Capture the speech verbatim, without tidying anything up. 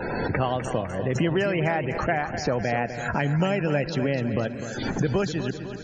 called for it. If you really had to crap so bad, I might have let you in, but the bushes are